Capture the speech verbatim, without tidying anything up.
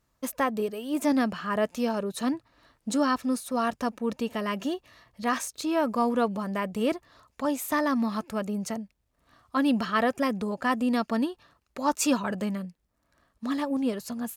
यस्ता धेरैजना भारतीयहरू छन् जो आफ्नो स्वार्थपूर्तिका लागि राष्ट्रिय गौरवभन्दा धेर पैसालाई महत्त्व दिन्छन् अनि भारतलाई धोका दिन पनि पछि हट्दैनन्। मलाई उनीहरूसँग